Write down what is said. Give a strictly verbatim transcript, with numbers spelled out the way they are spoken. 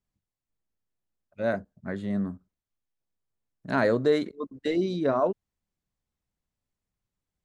É, imagino. Ah, eu dei, eu dei aula.